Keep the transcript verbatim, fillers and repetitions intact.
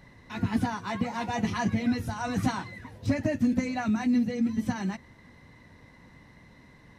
عسى عدي أقعد حال كيمس عبسا شتت انتيلا ما نم زي من لسانك